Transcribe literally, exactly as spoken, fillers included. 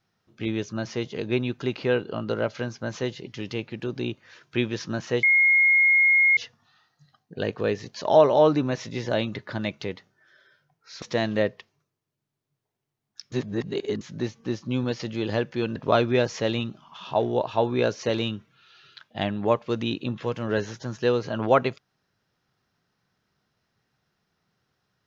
previous message. Again, you click here on the reference message, it will take you to the previous message. Likewise, it's all all the messages are interconnected. So understand that this, this this this new message will help you on why we are selling, how how we are selling, and what were the important resistance levels, and what if